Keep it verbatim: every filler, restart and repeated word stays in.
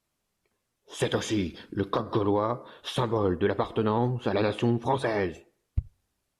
C'est aussi le coq gaulois, symbole de l'appartenance à la nation française.